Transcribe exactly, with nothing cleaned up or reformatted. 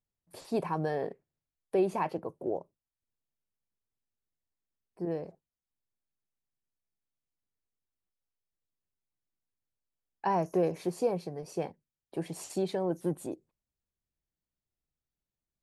替他们背下这个锅。对，哎，对，是献身的献，就是牺牲了自己。